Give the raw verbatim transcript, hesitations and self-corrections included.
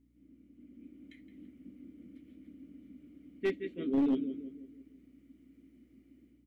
This is one.